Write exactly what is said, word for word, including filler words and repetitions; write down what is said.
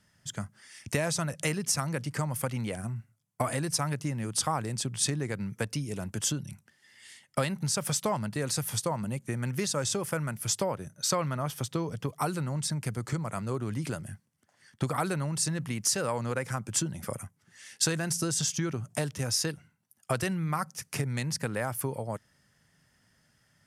Det er sådan, at alle tanker, de kommer fra din hjerne, og alle tanker, de er neutrale, indtil du tillægger den værdi eller en betydning. Og enten så forstår man det, eller så forstår man ikke det. Men hvis og i så fald man forstår det, så vil man også forstå, at du aldrig nogensinde kan bekymre dig om noget, du er ligeglad med. Du kan aldrig nogensinde blive irriteret over noget, der ikke har en betydning for dig. Så et eller andet sted, så styrer du alt det her selv. Og den magt kan mennesker lære at få over